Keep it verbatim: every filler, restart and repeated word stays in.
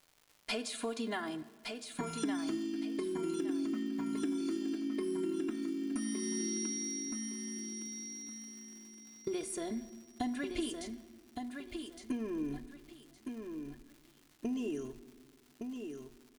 Page forty-nine. Page forty-nine. Listen and repeat. Listen and repeat. Mm. And repeat. Mm. Kneel. Kneel.